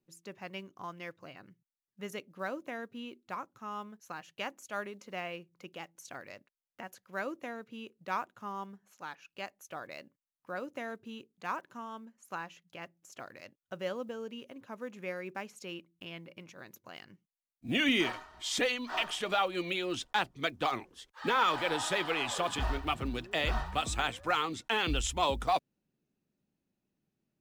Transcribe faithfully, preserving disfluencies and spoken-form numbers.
depending on their plan. Visit growtherapy.com slash get started today to get started. That's growtherapy.com slash get started. growtherapy.com slash get started. Availability and coverage vary by state and insurance plan. New Year, same extra value meals at McDonald's. Now get a savory sausage McMuffin with egg, plus hash browns and a small cup.